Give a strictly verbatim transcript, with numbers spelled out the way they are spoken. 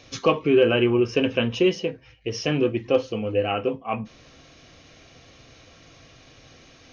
Lo scoppio della rivoluzione francese, essendo piuttosto moderato,